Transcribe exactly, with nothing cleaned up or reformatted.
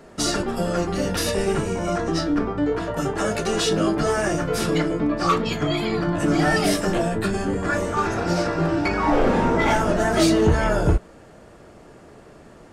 Disappointed face with unconditional blindfolds and life that I could raise. I would never sit up.